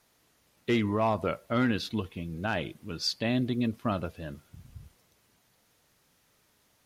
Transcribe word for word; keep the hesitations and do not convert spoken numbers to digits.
A rather earnest-looking knight was standing in front of him.